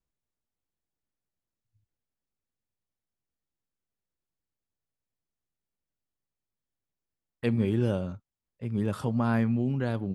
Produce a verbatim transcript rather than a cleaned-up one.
Em nghĩ là em nghĩ là không ai muốn ra vùng